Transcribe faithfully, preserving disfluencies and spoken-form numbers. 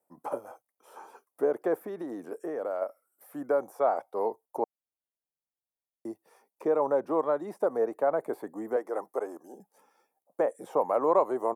Perché Philly era fidanzato con che era una giornalista americana che seguiva i Gran Premi. Beh, insomma, loro avevano